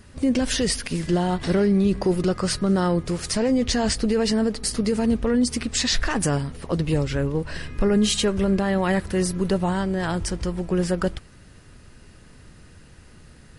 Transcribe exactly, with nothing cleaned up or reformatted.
Nie dla wszystkich, dla rolników, dla kosmonautów. Wcale nie trzeba studiować, a nawet studiowanie polonistyki przeszkadza w odbiorze, bo poloniści oglądają, a jak to jest zbudowane, a co to w ogóle za gatunek.